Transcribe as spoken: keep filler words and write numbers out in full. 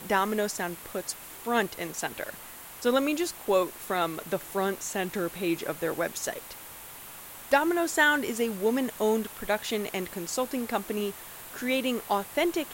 Domino Sound puts front and center. So let me just quote from the front center page of their website. Domino Sound is a woman-owned production and consulting company creating authentic